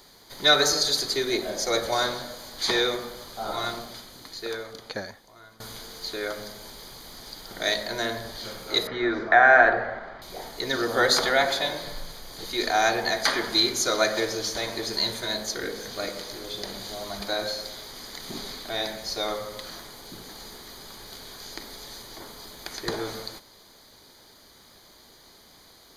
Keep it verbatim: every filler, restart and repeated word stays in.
No, this is just a two beat. So like one, two, one, two, okay. one, two, right? And then if you add in the reverse direction, if you add an extra beat, so like there's this thing, there's an infinite sort of like division going like this, right? So two.